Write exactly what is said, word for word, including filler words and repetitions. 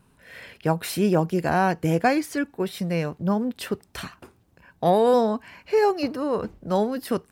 역시 여기가 내가 있을 곳이네요. 너무 좋다. 어, 혜영이도 너무 좋다.